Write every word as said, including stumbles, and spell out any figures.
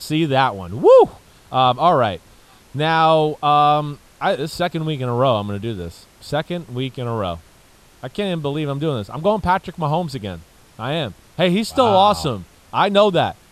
See that one. Woo! Um, all right. Now, um, I, this second week in a row, I'm going to do this. Second week in a row. I can't even believe I'm doing this. I'm going Patrick Mahomes again. I am. Hey, he's still wow. awesome. I know that.